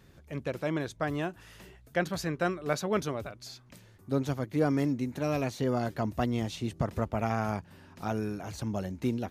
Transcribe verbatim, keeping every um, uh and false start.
Entertainment Espanya, que ens presenten les següents novetats. Doncs efectivament, dintre de la seva campanya així per preparar el, el Sant Valentín, la